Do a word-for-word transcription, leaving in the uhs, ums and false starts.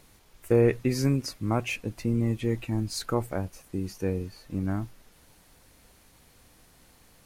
There isn't much a teenager can scoff at these days, you know?